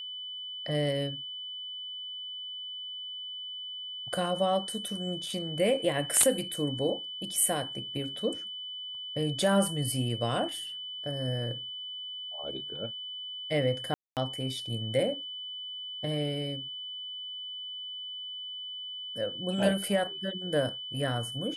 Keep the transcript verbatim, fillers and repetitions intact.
Eee kahvaltı turunun içinde yani kısa bir tur bu. iki saatlik bir tur. Eee, caz müziği var. Eee, Harika. evet kahvaltı eşliğinde. Eee, Çay Bunların kahve. fiyatlarını da yazmış.